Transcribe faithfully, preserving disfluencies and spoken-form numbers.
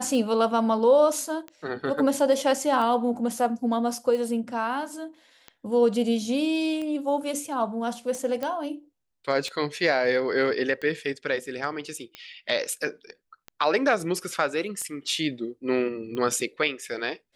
assim, vou lavar uma louça, vou começar a deixar esse álbum, vou começar a arrumar umas coisas em casa, vou dirigir e vou ouvir esse álbum. Acho que vai ser legal, hein? Pode confiar, eu, eu- ele é perfeito pra isso. Ele realmente, assim, é, é- além das músicas fazerem sentido num- numa sequência, né?